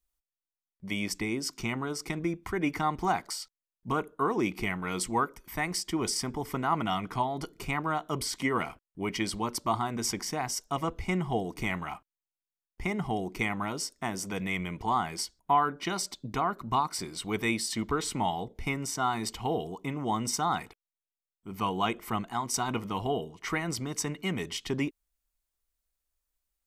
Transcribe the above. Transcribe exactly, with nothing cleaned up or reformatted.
These days, cameras can be pretty complex, but early cameras worked thanks to a simple phenomenon called camera obscura, which is what's behind the success of a pinhole camera. Pinhole cameras, as the name implies, are just dark boxes with a super small, pin-sized hole in one side. The light from outside of the hole transmits an image to the